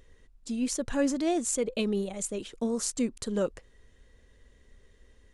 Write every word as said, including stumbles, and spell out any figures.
"Do you suppose it is?" said Emmy as they all stooped to look.